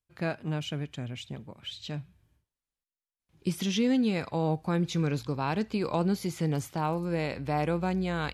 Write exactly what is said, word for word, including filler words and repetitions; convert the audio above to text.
naša večerašnja gošća. Istraživanje o kojem ćemo razgovarati odnosi se na stavove, verovanja